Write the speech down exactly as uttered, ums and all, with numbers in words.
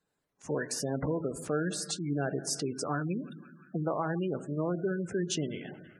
For example, the First United States Army and the Army of Northern Virginia.